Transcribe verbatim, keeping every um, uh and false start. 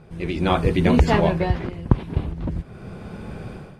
If he's not, if he don't walk.